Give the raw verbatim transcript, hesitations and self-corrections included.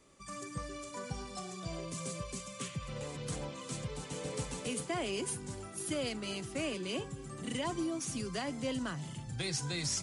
Esta es C M F L Radio Ciudad del Mar. Desde